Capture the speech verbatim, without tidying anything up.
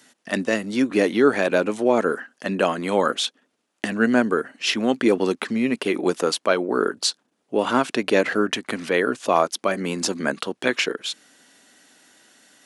And then you get your head out of water and don yours. And remember, she won't be able to communicate with us by words. We'll have to get her to convey her thoughts by means of mental pictures.